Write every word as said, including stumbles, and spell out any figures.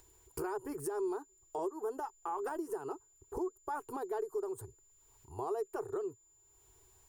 Traffic जाममा अरूभन्दा अगाडि जान फुटपाथमा गाडी कुदाउँछन्। मलाई त रन